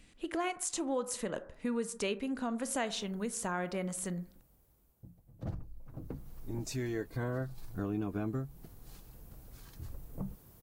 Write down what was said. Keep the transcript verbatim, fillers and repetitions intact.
He glanced towards Philip, who was deep in conversation with Sarah Dennison. Interior car, early November.